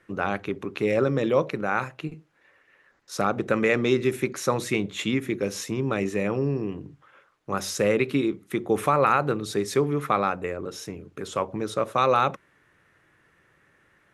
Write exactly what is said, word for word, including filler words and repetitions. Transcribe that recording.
Dark, porque ela é melhor que Dark, sabe? Também é meio de ficção científica, assim, mas é um, uma série que ficou falada. Não sei se você ouviu falar dela, assim. O pessoal começou a falar